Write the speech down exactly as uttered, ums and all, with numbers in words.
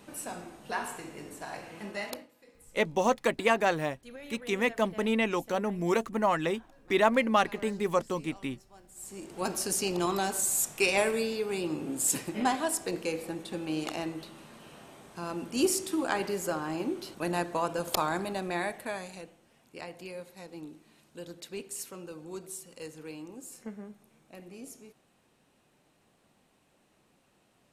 ਇਹ ਬਹੁਤ ਘਟੀਆ ਗੱਲ ਹੈ ਕਿ ਕਿਵੇਂ ਕੰਪਨੀ ਨੇ ਲੋਕਾਂ ਨੂੰ ਮੂਰਖ ਬਣਾਉਣ ਲਈ ਪਿਰਾਮਿਡ ਮਾਰਕੀਟਿੰਗ ਦੀ ਵਰਤੋਂ ਕੀਤੀ। Wants to see Nonna scary rings. My husband gave them to me, and um, these two I designed. When I bought the farm in America, I had the idea of having little twigs from the woods as rings, mm-hmm. and these we